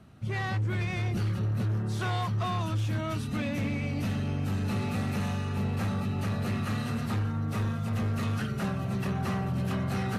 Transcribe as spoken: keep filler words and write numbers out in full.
Can't drink, so ocean spray.